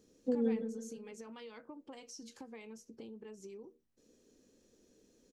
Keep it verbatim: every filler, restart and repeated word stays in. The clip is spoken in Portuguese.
cavernas, assim, Hum, mas é o maior complexo de cavernas que tem no Brasil.